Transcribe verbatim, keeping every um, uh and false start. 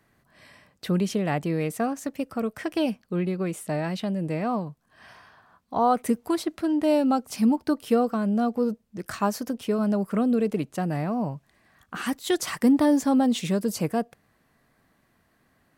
조리실 라디오에서 스피커로 크게 울리고 있어요 하셨는데요. 어, 듣고 싶은데 막 제목도 기억 안 나고 가수도 기억 안 나고 그런 노래들 있잖아요. 아주 작은 단서만 주셔도 제가